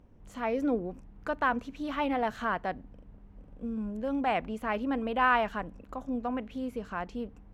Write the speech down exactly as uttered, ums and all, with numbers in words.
ไซส์หนูก็ตามที่พี่ให้นั่นแหละค่ะแต่เรื่องแบบดีไซน์ที่มันไม่ได้อะค่ะก็คงต้องเป็นพี่สิคะที่